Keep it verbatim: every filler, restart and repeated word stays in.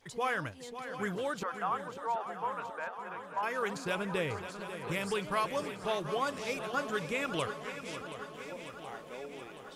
Requirements. Rewards are non-withdrawable bonus bets that expire in seven days. Gambling problem? Call one eight hundred gambler.